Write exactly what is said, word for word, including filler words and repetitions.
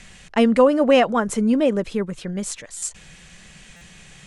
I am going away at once, and you may live here with your mistress."